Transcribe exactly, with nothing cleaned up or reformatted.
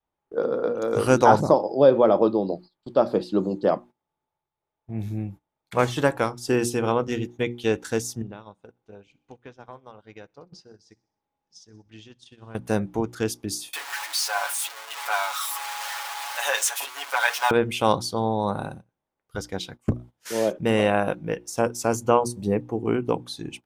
Euh, Redondant. lassant, ouais, voilà, redondant. Tout à fait, c'est le bon terme. Mhm. Ouais, je suis d'accord. C'est, c'est vraiment des rythmiques euh, très similaires, en fait. Euh, je- pour que ça rentre dans le reggaeton, c'est, c'est, c'est obligé de suivre un tempo très spécifique. Puis ça finit par, ça finit par être la même chanson euh, presque à chaque fois. Ouais. Mais, euh, mais ça, ça se danse bien pour eux, donc c'est, je